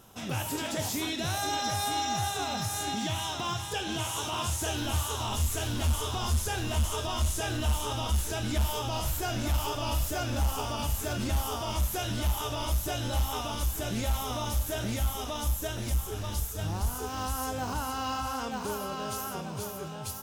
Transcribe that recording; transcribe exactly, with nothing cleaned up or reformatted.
Batına teşhide Ya Abdallah Abdallah Abdallah Abdallah Abdallah Abdallah Ya Abdallah Ya Abdallah Abdallah Ya Abdallah Abdallah Abdallah Ya Abdallah Ya Abdallah Alhamdulillah